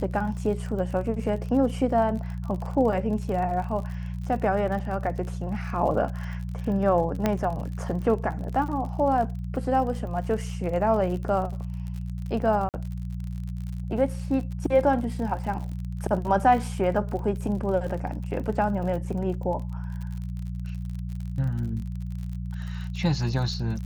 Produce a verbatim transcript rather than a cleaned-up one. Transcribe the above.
刚接触的时候就觉得挺有趣的，很酷诶，听起来，然后在表演的时候感觉挺好的，挺有那种成就感的。但后来不知道为什么就学到了一个一个一个期阶段，就是好像怎么在学都不会进步了的感觉，不知道你有没有经历过？嗯，确实就是